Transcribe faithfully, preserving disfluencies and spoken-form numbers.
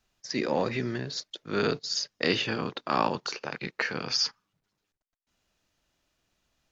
The alchemist's words echoed out like a curse.